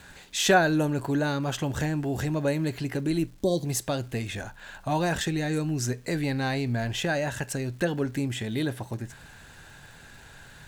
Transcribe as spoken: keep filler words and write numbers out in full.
שלום לכולם, מה שלומכם? ברוכים הבאים לקליקבילי פרק מספר תשע. האורח שלי היום הוא זאב ינאי, מאנשי היח"צ היותר בולטים שלי לפחות.